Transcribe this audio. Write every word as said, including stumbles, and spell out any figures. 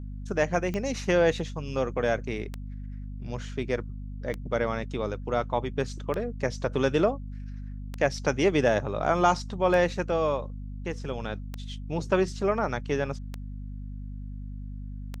তো দেখা দেখি নেই, সেও এসে সুন্দর করে আর কি মুশফিকের একবারে মানে কি বলে পুরা কপি পেস্ট করে ক্যাচটা তুলে দিল, ক্যাচটা দিয়ে বিদায় হলো। আর লাস্ট বলে এসে তো কে ছিল মনে হয়, মুস্তাফিজ ছিল না, না কে যেন